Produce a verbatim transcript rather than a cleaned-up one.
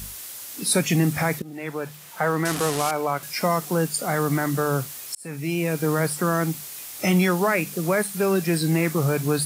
such an impact in the neighborhood. I remember Lilac Chocolates. I remember Sevilla, the restaurant. And you're right, the West Village as a neighborhood was